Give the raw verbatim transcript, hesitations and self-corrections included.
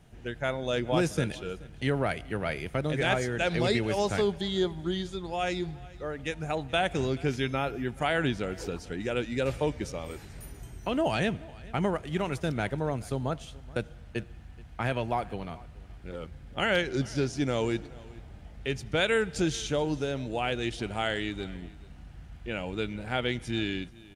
They're kind of like watching Listen, that shit. You're right. You're right. If I don't and get hired, that it might would be a waste also of time. be a reason why you are getting held back a little because you're not. Your priorities aren't set straight. You gotta. You gotta focus on it. Oh no, I am. I'm around. You don't understand, Mac. I'm around so much that it. I have a lot going on. Yeah. All right. It's just you know it. It's better to show them why they should hire you than, you know, than having to